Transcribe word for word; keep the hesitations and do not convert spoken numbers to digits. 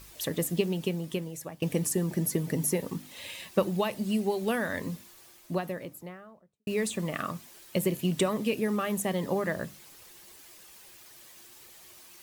or just give me, give me, give me so I can consume, consume, consume. But what you will learn, whether it's now or two years from now, is that if you don't get your mindset in order,